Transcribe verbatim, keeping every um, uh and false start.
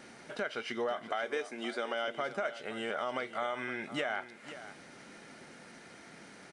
Touch. I should go out and buy this and use it on my iPod Touch. And you, I'm like, um, yeah.